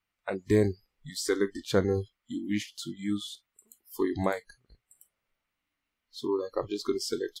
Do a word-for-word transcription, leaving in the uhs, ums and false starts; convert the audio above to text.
and then you select the channel you wish to use for your mic. So like I'm just going to select